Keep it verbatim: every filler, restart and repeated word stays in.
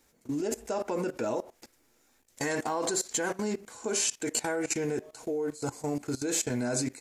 lift up on the belt, and I'll just gently push the carriage unit towards the home position. As you